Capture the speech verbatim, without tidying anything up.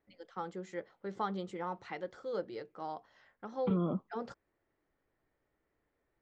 那个汤就是会放进去，然后排的特别高，然后。嗯。然后